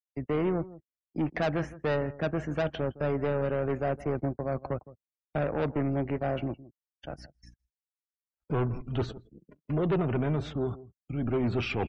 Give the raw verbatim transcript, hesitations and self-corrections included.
ideju i kada ste, kada se začela ta ideja o realizaciji jednog ovako obimnog i važnog časopisa? Da, moderna vremena su prvi broj izašao